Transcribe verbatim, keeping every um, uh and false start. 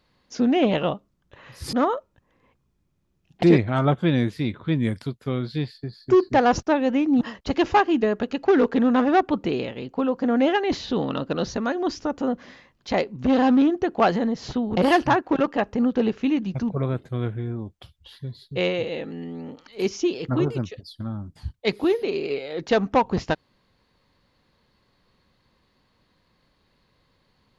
su nero, no? Sì, Cioè, alla fine sì, quindi è tutto, sì, sì, sì, tutta sì. la storia dei ninja, cioè che fa ridere perché quello che non aveva poteri, quello che non era nessuno, che non si è mai mostrato, cioè veramente quasi a nessuno, in realtà è quello che ha tenuto le file di È quello che tutti. te lo defi tutto. Sì, sì, sì. E, e sì, e Una quindi cosa c'è, impressionante. e quindi c'è un po' questa